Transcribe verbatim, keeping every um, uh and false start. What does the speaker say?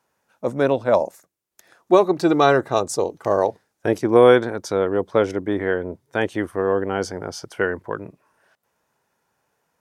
of mental health. Welcome to the Minor Consult, Carl. Thank you, Lloyd. It's a real pleasure to be here, and thank you for organizing this. It's very important.